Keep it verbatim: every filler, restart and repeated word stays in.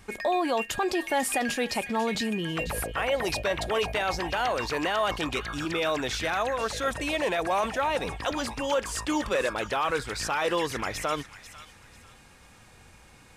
with all your twenty-first century technology needs. I only spent twenty thousand dollars, and now I can get email in the shower or surf the internet while I'm driving. I was bored stupid at my daughter's recitals and my son...